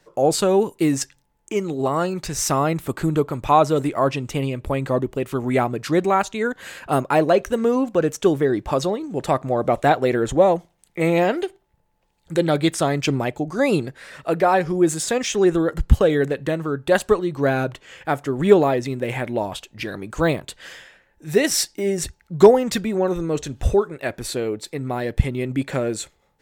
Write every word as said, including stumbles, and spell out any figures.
also is in line to sign Facundo Campazzo, the Argentinian point guard who played for Real Madrid last year. Um, I like the move, but it's still very puzzling. We'll talk more about that later as well. And the Nuggets signed JaMychal Green, a guy who is essentially the, the player that Denver desperately grabbed after realizing they had lost Jeremy Grant. This is going to be one of the most important episodes, in my opinion, because